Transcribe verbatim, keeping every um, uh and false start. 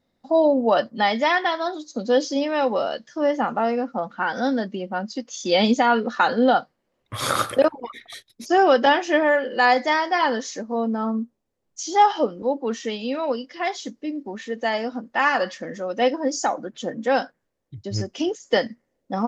后我来加拿大当时纯粹是因为我特别想到一个很寒冷的地方去体验一下寒冷，所以我所以我当时来加拿大的时候呢，其实很多不适应，因为我一开始并不是在一个很大的城市，我在一个很小的城镇，就是 嗯 Kingston。